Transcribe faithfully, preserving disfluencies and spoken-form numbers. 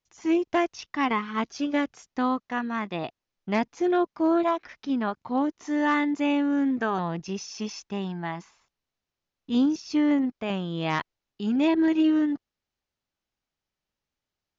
ついたちからはちがつとおかまで、夏の行楽期の交通安全運動を実施しています。飲酒運転や居眠り運転